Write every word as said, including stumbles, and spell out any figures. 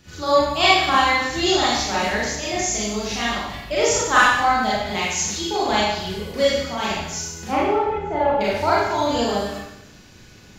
Flow and hire freelance writers in a single channel. It is a platform that connects people like you with clients. Anyone can set up their portfolio